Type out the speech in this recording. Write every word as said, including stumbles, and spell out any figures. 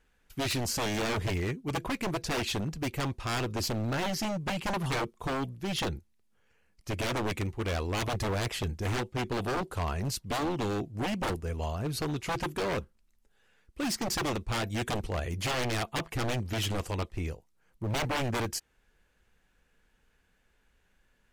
Vision C E O here with a quick invitation to become part of this amazing beacon of hope called Vision. Together we can put our love into action to help people of all kinds build or rebuild their lives on the truth of God. Please consider the part you can play during our upcoming Vision-a-thon appeal, remembering that it's